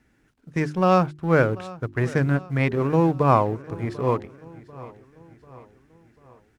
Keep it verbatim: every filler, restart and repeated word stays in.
These last words the prisoner made a low bow to his audience.